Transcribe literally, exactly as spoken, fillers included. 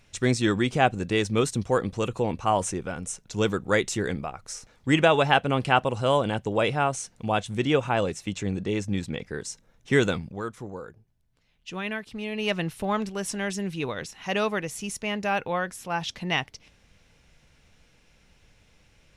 which brings you a recap of the day's most important political and policy events, delivered right to your inbox. Read about what happened on Capitol Hill and at the White House, and watch video highlights featuring the day's newsmakers. Hear them word for word. Join our community of informed listeners and viewers. Head over to c span dot org slash connect